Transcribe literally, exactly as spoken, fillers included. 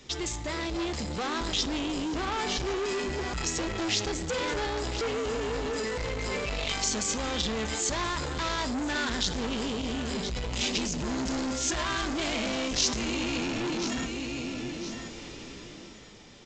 Ты станет важным, важным, все то, что сделал ты, все сложится однажды, и сбудутся мечты.